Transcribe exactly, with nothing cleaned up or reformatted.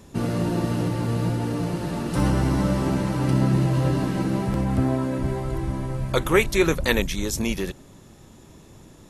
A great deal of energy is needed